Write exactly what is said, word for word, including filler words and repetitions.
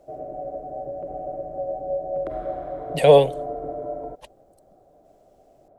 Dạ vâng.